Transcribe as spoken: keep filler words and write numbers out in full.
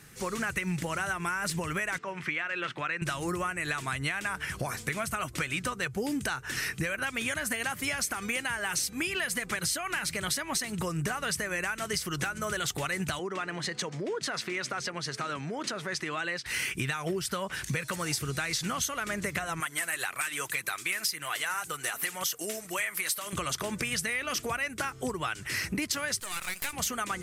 por una temporada más, volver a confiar en los cuarenta Urban en la mañana. ¡Uah! Tengo hasta los pelitos de punta. De verdad, millones de gracias también a las miles de personas que nos hemos encontrado este verano disfrutando de los cuarenta Urban. Hemos hecho muchas fiestas, hemos estado en muchos festivales y da gusto ver cómo disfrutáis no solamente cada mañana en la radio, que también, sino allá donde hacemos un buen fiestón con los compis de los cuarenta Urban. Dicho esto, arrancamos una mañana